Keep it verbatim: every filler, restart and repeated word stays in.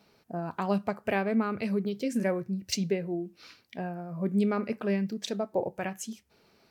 Ale pak právě mám i hodně těch zdravotních příběhů. Hodně mám i klientů třeba po operacích.